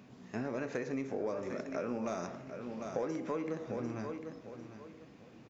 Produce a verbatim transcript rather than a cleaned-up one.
Yeah, but I fashion for a while. I don't know lah. I don't know lah. Poly, poly lah. Poly, poly lah.